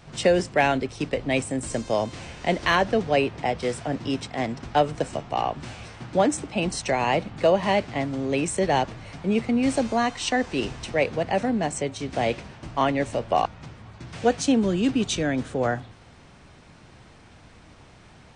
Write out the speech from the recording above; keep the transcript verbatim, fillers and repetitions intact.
chose brown to keep it nice and simple, and add the white edges on each end of the football. Once the paint's dried, go ahead and lace it up, and you can use a black Sharpie to write whatever message you'd like on your football. What team will you be cheering for?